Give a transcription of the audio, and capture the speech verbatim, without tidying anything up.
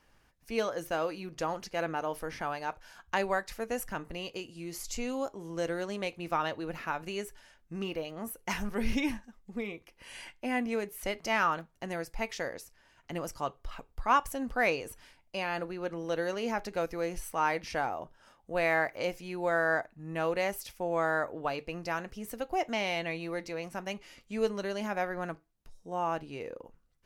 feel as though you don't get a medal for showing up. I worked for this company. It used to literally make me vomit. We would have these meetings every week and you would sit down and there was pictures and it was called P- Props and Praise. And we would literally have to go through a slideshow where if you were noticed for wiping down a piece of equipment or you were doing something, you would literally have everyone applaud you.